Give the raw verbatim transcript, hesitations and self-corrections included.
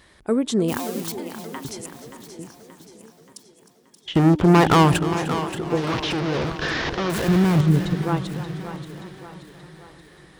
Originally, originally, for my art, or what you will, of an imaginative writer.